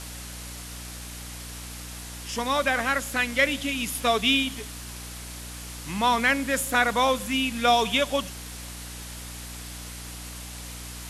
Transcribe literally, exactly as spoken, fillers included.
شما در هر سنگری که ایستادید مانند سربازی لایق و